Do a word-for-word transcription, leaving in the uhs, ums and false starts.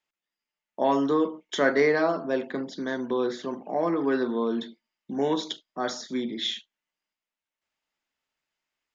Although Tradera welcomes members from all over the world, most are Swedish.